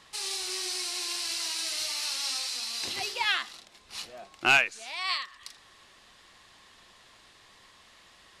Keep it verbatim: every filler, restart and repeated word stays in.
Nice. Yeah.